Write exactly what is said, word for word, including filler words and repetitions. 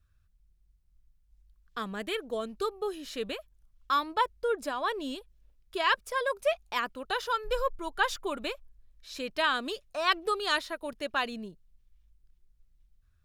আমাদের গন্তব্য হিসেবে আম্বাত্তুর যাওয়া নিয়ে ক্যাব চালক যে এতটা সন্দেহ প্রকাশ করবে সেটা আমি একদমই আশা করতে পারিনি!